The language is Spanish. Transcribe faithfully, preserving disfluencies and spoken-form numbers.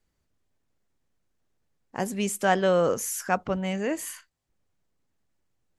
¿Has visto a los japoneses?